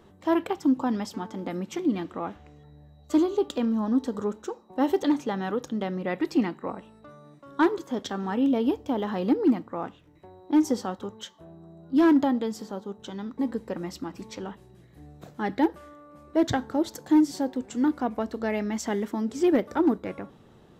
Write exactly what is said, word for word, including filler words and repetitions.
ከርቀት እንኳን መስማት እንደሚችል ይነግረዋል። ትልልቅ የሚሆኑት እግሮቹ በፍጥነት ለመሮጥ እንደሚረዱት ይነግረዋል። አንድ ተጨማሪ ለየት ያለ ኃይልም ይነግረዋል። እንስሳቶች ያንዳንድ እንስሳቶችንም ንግግር መስማት ይችላል። አዳም በጫካ ውስጥ ከእንስሳቶቹና ከአባቱ ጋር የሚያሳልፈውን ጊዜ በጣም ወደደው።